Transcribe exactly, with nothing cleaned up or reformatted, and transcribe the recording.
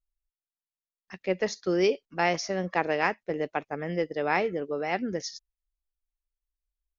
Aquest estudi va ésser encarregat pel Departament de Treball del Govern dels Estats Units.